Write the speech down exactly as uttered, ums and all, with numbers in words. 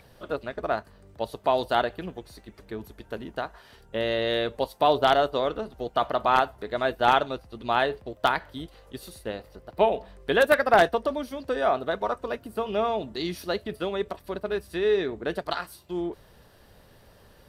né, galera? Posso pausar aqui, não vou conseguir porque eu uso pita ali, tá? É, posso pausar as hordas, voltar pra base, pegar mais armas e tudo mais, voltar aqui e sucesso, tá bom? Beleza, galera? Então tamo junto aí, ó. Não vai embora com o likezão, não. Deixa o likezão aí pra fortalecer. Um grande abraço.